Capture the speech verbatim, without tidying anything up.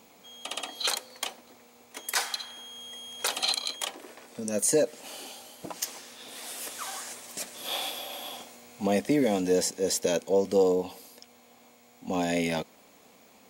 And that's it. My theory on this is that although my uh,